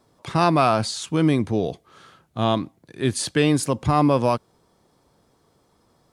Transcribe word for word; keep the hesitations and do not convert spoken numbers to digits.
Palma swimming pool. Um, it's Spain's La Palma volcano.